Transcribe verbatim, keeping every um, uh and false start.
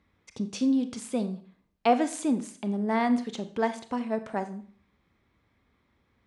continued to sing ever since in the lands which are blessed by her presence.